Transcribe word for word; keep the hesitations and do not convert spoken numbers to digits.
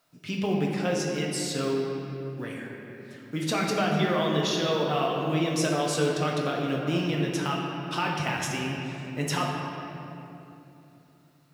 people because it's so rare. We've talked about here on this show how Williams had also talked about, you know, being in the top podcasting and top